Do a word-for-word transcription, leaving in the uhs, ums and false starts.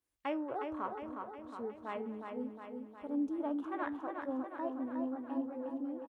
I will pop, she replied meekly, but indeed I cannot help feeling frightened when you are angry with me.